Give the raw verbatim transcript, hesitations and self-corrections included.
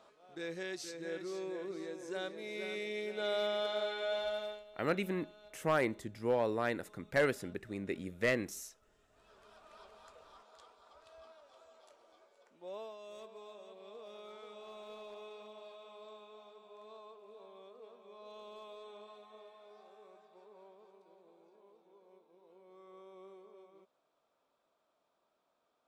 I'm not even trying to draw a line of comparison between the events.